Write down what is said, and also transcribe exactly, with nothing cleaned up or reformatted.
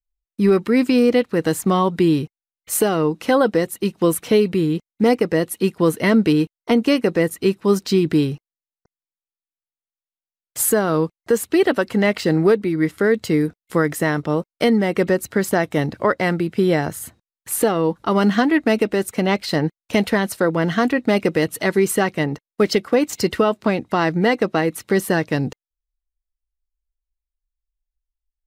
You abbreviate it with a small b. So, kilobits equals K B, megabits equals M B, and gigabits equals G B. So, the speed of a connection would be referred to, for example, in megabits per second, or M B P S. So, a one hundred megabits connection can transfer one hundred megabits every second, which equates to twelve point five megabytes per second.